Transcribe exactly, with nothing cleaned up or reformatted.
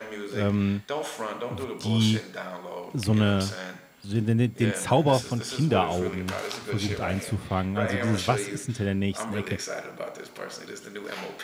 ähm, die so eine den, den, den Zauber von Kinderaugen versucht einzufangen. Also dieses, was ist hinter der nächsten Ecke?